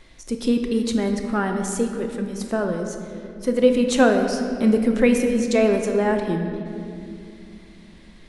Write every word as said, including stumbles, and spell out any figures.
to keep each man's crime a secret from his fellows, so that if he chose, and the caprice of his jailers allowed him,